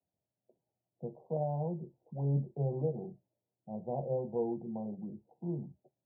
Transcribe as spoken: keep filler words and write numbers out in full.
The crowd swayed a little as I elbowed my way through.